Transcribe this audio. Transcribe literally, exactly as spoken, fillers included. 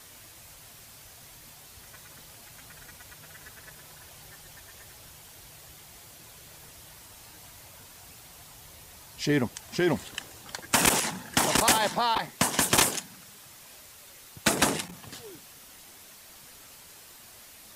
Shoot him, shoot him. Up high, up high.